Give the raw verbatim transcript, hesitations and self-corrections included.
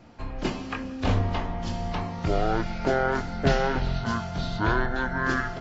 Five, five, five, six, seven, eight.